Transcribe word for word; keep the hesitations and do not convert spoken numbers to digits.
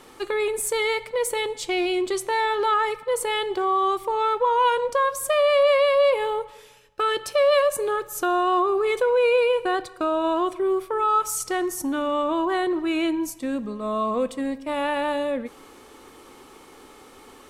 The green sickness and changes their likeness, and all for want of sail. But 'tis not so with we that go through frost and snow, and winds do blow to carry